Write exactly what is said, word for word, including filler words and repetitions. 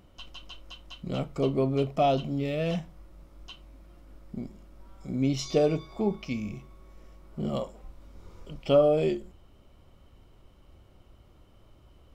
Na kogo wypadnie? mister Cookie. No, to